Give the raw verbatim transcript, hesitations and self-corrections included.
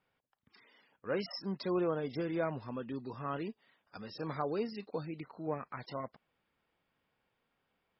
Rais mteule wa Nigeria Muhammadu Buhari amesema hawezi kuahidi kuwa atawapa